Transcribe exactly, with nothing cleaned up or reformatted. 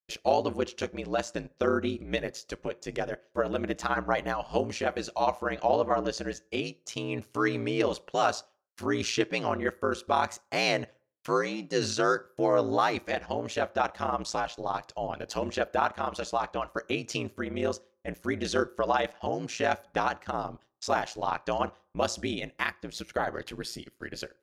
all of which took me less than thirty minutes to put together. For a limited time right now, Home Chef is offering all of our listeners eighteen free meals plus free shipping on your first box and free dessert for life at homechef.com slash locked on. That's homechef.com slash locked on for eighteen free meals and free dessert for life. Homechef.com slash locked on. Must be an active subscriber to receive free dessert.